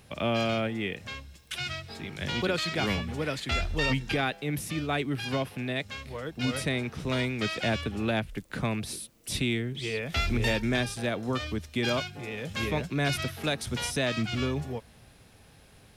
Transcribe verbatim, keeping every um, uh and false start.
Uh, yeah. See, man. What else you got for me? What else you got? What else we got M C Lyte with Roughneck. Word, Wu-Tang word. Clan with After the Laughter Comes Tears. Yeah. And we yeah. had Masters at Work with Get Up. Yeah. yeah. Funk Master Flex with Sad and Blue. Word.